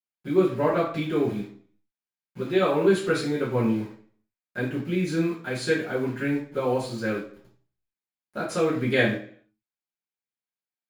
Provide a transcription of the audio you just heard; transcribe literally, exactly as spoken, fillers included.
We was brought up teetotally, but they are always pressing it upon you. And to please him, I said I would drink the horse's health. That's how it began.